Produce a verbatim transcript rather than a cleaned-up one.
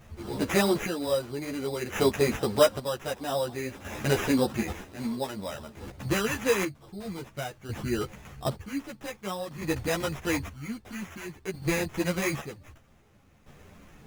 The challenge here was we needed a way to showcase the breadth of our technologies in a single piece, in one environment. There is a coolness factor here, a piece of technology that demonstrates U T C's advanced innovation.